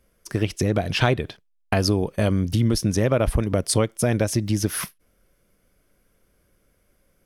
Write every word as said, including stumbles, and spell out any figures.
das Gericht selber entscheidet. Also ähm, die müssen selber davon überzeugt sein, dass sie diese